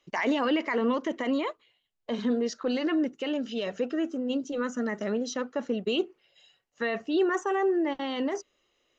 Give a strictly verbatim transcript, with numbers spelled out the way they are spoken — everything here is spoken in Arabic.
تعالي هقولك على نقطة تانية. مش كلنا بنتكلم فيها، فكرة ان انتي مثلا هتعملي شبكة في البيت. ففي مثلا ناس